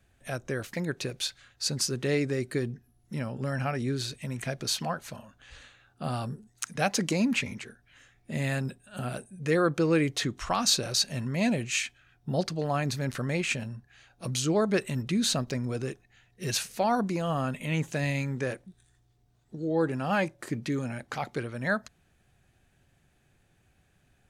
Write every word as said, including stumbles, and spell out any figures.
at their fingertips since the day they could, you know, learn how to use any type of smartphone. Um, that's a game changer. And uh, their ability to process and manage multiple lines of information, absorb it and do something with it is far beyond anything that Ward and I could do in a cockpit of an airplane.